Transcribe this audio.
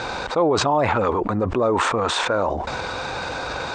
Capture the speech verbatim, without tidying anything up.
So was I, Herbert, when the blow first fell.